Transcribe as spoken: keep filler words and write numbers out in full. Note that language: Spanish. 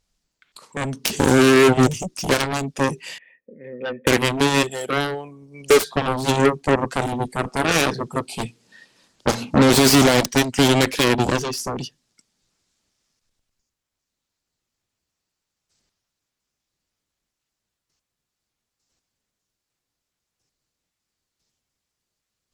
Con que definitivamente, eh, el premio me era un desconocido por calificar para eso, creo que no sé si la gente incluso me creería esa historia.